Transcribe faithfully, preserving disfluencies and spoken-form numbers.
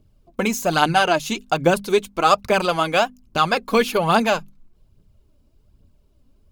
ਆਪਣੀ ਸਾਲਾਨਾ ਰਾਸ਼ੀ ਅਗਸਤ ਵਿੱਚ ਪ੍ਰਾਪਤ ਕਰ ਲਵਾਂਗਾ ਤਾਂ ਮੈਂ ਖੁਸ਼ ਹੋਵਾਂਗਾ।